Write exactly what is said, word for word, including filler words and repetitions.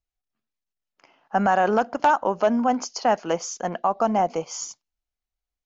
Y mae'r olygfa o fynwent treflus yn ogoneddus.